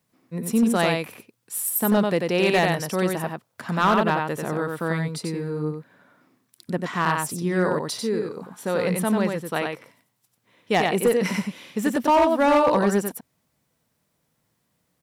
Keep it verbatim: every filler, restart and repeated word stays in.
It seems like some of the data and the stories that have come out about this are referring to the past year or two. So in some ways it's like, yeah, is it is it the fall of Roe, or is it